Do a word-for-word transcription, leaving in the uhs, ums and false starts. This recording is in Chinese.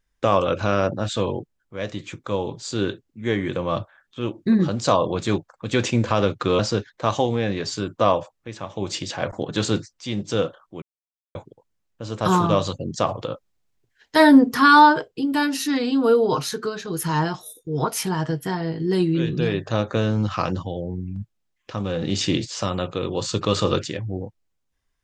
到了，他那首《Ready to Go》是粤语的嘛，就很嗯早我就我就听他的歌，但是他后面也是到非常后期才火，就是近这五，但是他出道啊，是很早的。但是他应该是因为《我是歌手》才火起来的，在内娱里面。对对，他跟韩红他们一起上那个《我是歌手》的节目。